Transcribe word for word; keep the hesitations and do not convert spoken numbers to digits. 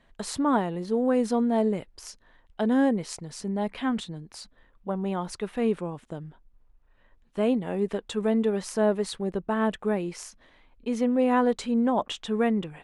A smile is always on their lips, an earnestness in their countenance when we ask a favour of them. They know that to render a service with a bad grace is in reality not to render